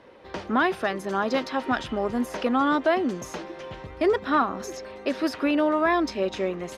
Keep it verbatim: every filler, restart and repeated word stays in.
My friends and I don't have much more than skin on our bones. In the past, it was green all around here during this